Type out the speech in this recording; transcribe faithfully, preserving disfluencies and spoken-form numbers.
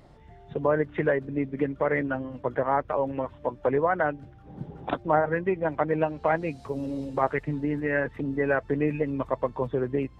Subalit sila ay binibigyan pa rin ng pagkakataong makapagpaliwanag at marinig ang kanilang panig kung bakit hindi nila, nila piniling makapag-consolidate.